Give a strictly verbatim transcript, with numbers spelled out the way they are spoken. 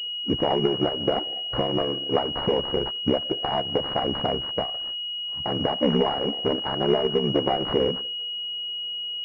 It's always like that. Kernel-like sources, you have to add the five five stars. And that is why when analyzing devices,